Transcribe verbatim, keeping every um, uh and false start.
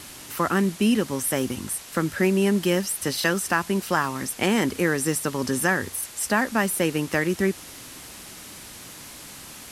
For unbeatable savings, from premium gifts to show-stopping flowers and irresistible desserts, start by saving thirty-three